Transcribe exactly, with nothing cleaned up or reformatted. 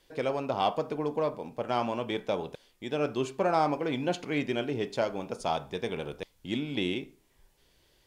ಕೆಲವೊಂದು ಆಪತ್ತುಗಳು ಕೂಡ ಪರಿಣಾಮವನ್ನು ಬೀರ್ತಾ ಹೋಗುತ್ತೆ. ಇದರ ದುಷ್ಪರಿಣಾಮಗಳು ಇನ್ನಷ್ಟು ರೀತಿಯಲ್ಲಿ ಹೆಚ್ಚಾಗುವಂಥ ಸಾಧ್ಯತೆಗಳಿರುತ್ತೆ. ಇಲ್ಲಿ